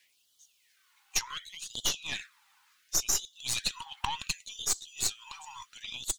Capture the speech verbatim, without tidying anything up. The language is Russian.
Чумаков начинает. Соседнюю затянул тонким голоском заунывную переноску